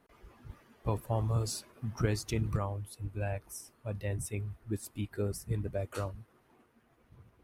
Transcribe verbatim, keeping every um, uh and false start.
Performers dressed in browns and blacks are dancing with speakers in the background.